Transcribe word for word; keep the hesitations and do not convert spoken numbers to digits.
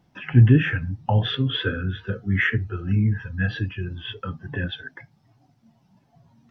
The tradition also says that we should believe the messages of the desert.